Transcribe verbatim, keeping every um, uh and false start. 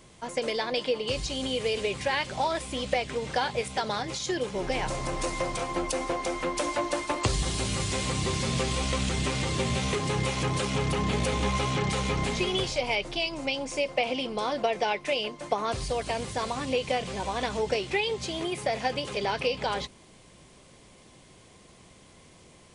से मिलाने के लिए चीनी रेलवे ट्रैक और सी पैक रूट का इस्तेमाल शुरू हो गया। चीनी शहर किंगमिंग से पहली माल बरदार ट्रेन पाँच सौ टन सामान लेकर रवाना हो गई। ट्रेन चीनी सरहदी इलाके काश